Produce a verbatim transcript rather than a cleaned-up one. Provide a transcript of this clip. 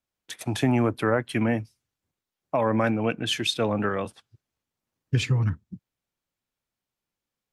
To continue with direct, you may. I'll remind the witness you're still under oath. Yes, Your Honor.